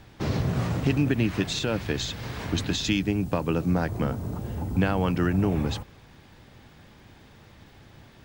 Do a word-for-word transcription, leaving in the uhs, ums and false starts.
Hidden beneath its surface was the seething bubble of magma, now under enormous